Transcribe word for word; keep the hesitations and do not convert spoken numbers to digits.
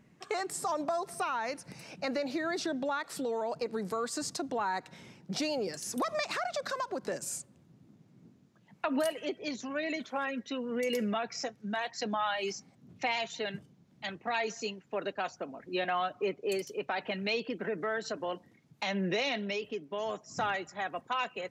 Hits on both sides. And then here is your black floral. It reverses to black. Genius. What made, how did you come up with this? Well, it is really trying to really maximize fashion and pricing for the customer. You know, it is, if I can make it reversible and then make it both sides have a pocket,